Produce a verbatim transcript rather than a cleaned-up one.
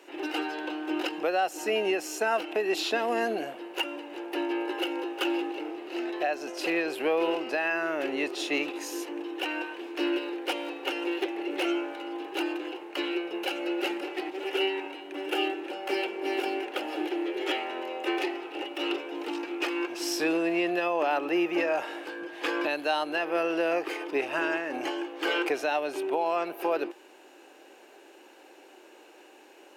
But I seen your self-pity showing as the tears rolled down your cheeks. Soon you know I'll leave you, and I'll never look behind, 'cause I was born for the